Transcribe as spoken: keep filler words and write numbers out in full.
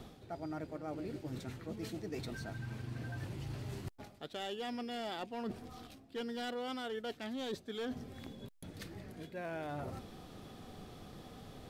तापन पटवा बोली कहछन प्रतिश्रुति दैछन सर। अच्छा आज्ञा माने आपण केन गाँव रोहन आर इटा कहीं आइसतिले? इटा